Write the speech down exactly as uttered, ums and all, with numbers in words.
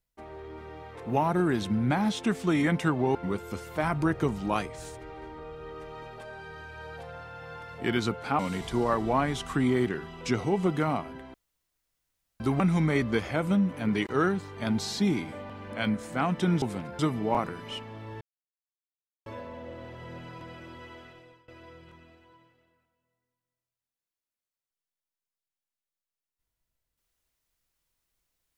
Water is masterfully interwoven with the fabric of life. It is a testimony to our wise Creator, Jehovah God, the one who made the heaven and the earth and sea and fountains of waters.